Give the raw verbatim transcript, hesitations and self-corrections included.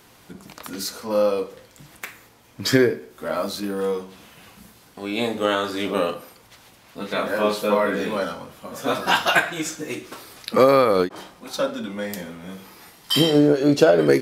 This club. Ground Zero. We in Ground Zero. Look how fucked up it is. You might not want to fuck. You say. Uh. What y'all do to Mayhem, man? We tried to make